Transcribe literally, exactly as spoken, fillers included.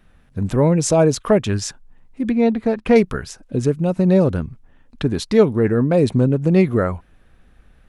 Then, throwing aside his crutches, he began to cut capers as if nothing ailed him, to the still greater amazement of the Negro.